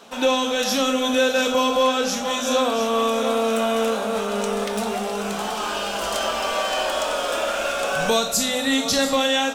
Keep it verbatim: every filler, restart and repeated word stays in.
داغشون رو دل باباش میذارم، با تیری که باید